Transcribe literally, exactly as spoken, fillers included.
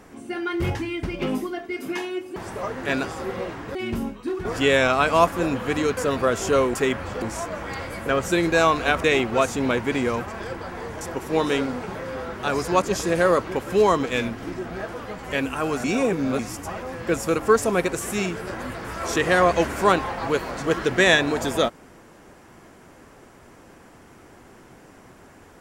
And yeah, I often videoed some of our show tapes. And I was sitting down after day watching my video, performing. I was watching Shahara perform, and and I was amazed because for the first time I get to see Shahara up front with with the band, which is up.